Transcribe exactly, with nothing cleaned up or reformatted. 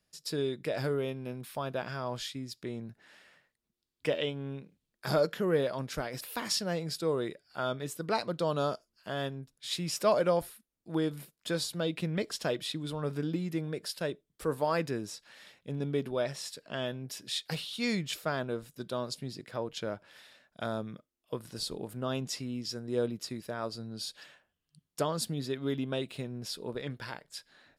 to get her in and find out how she's been getting her career on track. It's a fascinating story. Um, it's the Black Madonna, and she started off with just making mixtapes. She was one of the leading mixtape providers in the Midwest, and a huge fan of the dance music culture um, of the sort of nineties and the early two thousands. Dance music really making sort of impact